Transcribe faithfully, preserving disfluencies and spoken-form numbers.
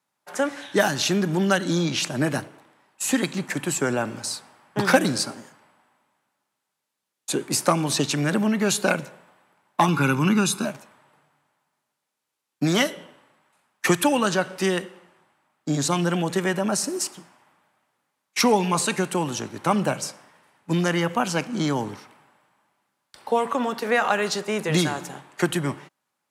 Yani şimdi bunlar iyi işler. Neden? Sürekli kötü söylenmez. Bıkar insan yani. İstanbul seçimleri bunu gösterdi. Ankara bunu gösterdi. Niye? Kötü olacak diye insanları motive edemezsiniz ki. Şu olmazsa kötü olacak diye. Tam tersi. Bunları yaparsak iyi olur. Korku motive aracı değildir değil zaten. Kötü bir